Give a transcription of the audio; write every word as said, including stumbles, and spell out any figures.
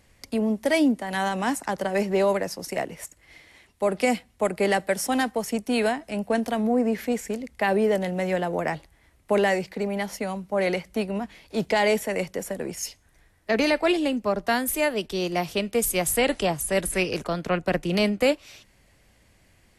y un treinta por ciento nada más a través de obras sociales. ¿Por qué? Porque la persona positiva encuentra muy difícil cabida en el medio laboral, por la discriminación, por el estigma, y carece de este servicio. Gabriela, ¿cuál es la importancia de que la gente se acerque a hacerse el control pertinente